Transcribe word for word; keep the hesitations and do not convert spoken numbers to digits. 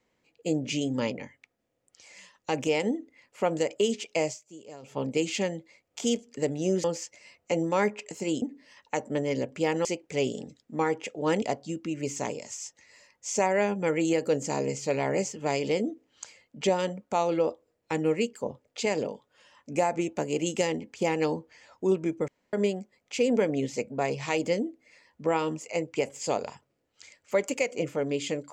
in G minor. Again, from the H S T L Foundation, keep the music, and March third at Manila Piano Music Playing, March first at U P Visayas. Sarah Maria Gonzalez Solares, violin, John Paulo Anorico, cello, Gabby Pagirigan, piano, will be performing chamber music by Haydn, Brahms, and Piazzolla. For ticket information,